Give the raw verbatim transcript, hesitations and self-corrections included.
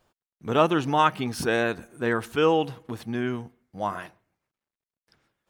But others mocking said, they are filled with new wine.